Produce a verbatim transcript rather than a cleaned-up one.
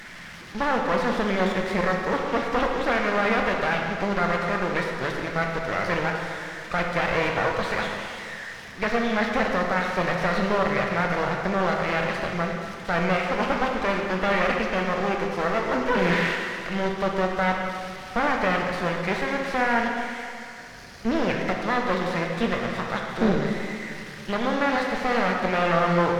Valkoisuus on myös yksi rotu, mutta usein me vaan jätetään, kun puhutaan vaikka rodullisuudesta, niin tarkoitetaan sillä kaikkia ei-valkoisia. Ja se mun mielestä kertoo taas sen, että se on se normi, että me ajatellaan, että me ollaan järjestelmän, tai me varmaan tai järjestelmän ulkopuolella. Mm. Mutta tota, päätän sun kysymykseen niin, että valkoisuus ei ole kiveen hakattu. Mm. No mun mielestä se on, että meillä on ollut